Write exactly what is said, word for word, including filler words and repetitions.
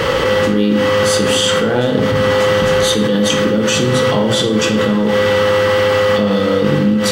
Three, subscribe to Dancer Productions. Also check out uh, links